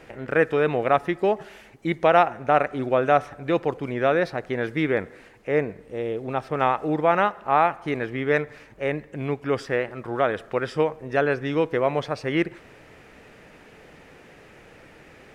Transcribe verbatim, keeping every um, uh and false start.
reto demográfico y para dar igualdad de oportunidades a quienes viven en eh, una zona urbana a quienes viven en núcleos eh, rurales. Por eso ya les digo que vamos a seguir